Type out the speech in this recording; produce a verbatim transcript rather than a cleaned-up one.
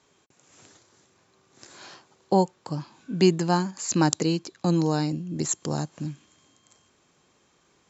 окко би два смотреть онлайн бесплатно